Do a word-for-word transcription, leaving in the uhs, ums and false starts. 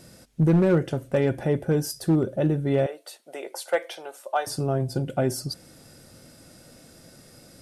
The merit of their paper is to alleviate the extraction of isolines and isos.